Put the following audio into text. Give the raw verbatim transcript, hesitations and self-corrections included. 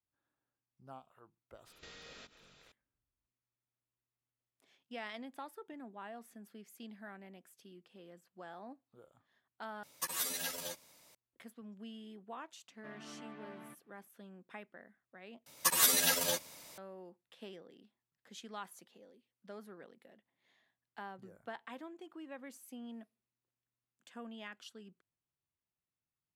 not her best work, I don't think. Yeah, and it's also been a while since we've seen her on N X T U K as well. Yeah. Uh, because when we watched her, she was wrestling Piper, right? So Kaylee, because she lost to Kaylee. Those were really good. Um, yeah. But I don't think we've ever seen Toni actually